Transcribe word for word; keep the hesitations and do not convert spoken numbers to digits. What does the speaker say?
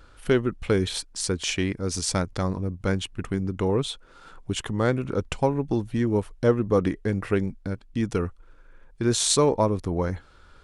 "Favorite place," said she, as they sat down on a bench between the doors, which commanded a tolerable view of everybody entering at either. "It is so out of the way."